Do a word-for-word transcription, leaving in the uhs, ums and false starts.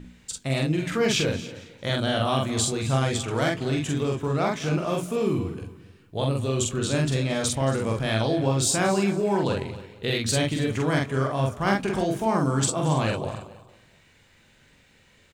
and nutrition, and that obviously ties directly to the production of food. One of those presenting as part of a panel was Sally Worley, Executive Director of Practical Farmers of Iowa.